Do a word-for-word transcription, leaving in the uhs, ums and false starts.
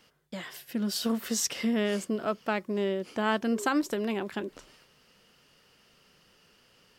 ja, filosofisk sådan opbakkende. Der er den samme stemning omkring.